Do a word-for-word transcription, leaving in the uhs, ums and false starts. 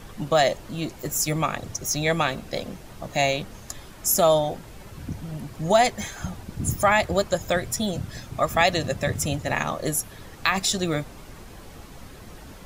but you, it's your mind. It's in your mind thing. Okay. So what Friday, what the thirteenth or Friday the thirteenth now is actually re